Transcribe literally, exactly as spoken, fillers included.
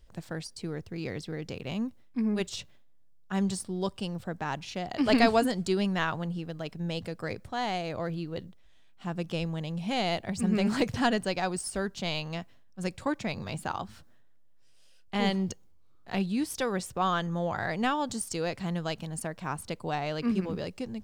the first two or three years we were dating, mm-hmm. which I'm just looking for bad shit. Like I wasn't doing that when he would like make a great play or he would have a game winning hit or something mm-hmm. like that. It's like I was searching, I was like torturing myself. And I used to respond more. Now I'll just do it kind of like in a sarcastic way. Like mm-hmm. people will be like, get in the